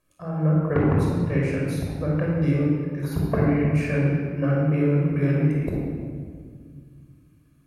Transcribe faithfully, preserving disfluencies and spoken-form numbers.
I'm not great presentations, but I believe experiential, non-mere reality.